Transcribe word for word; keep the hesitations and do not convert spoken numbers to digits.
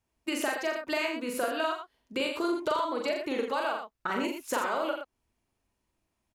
दिसाचे प्लॅन विसरलो देखून तो म्हजेर तिडकलो आनी चाळवलो.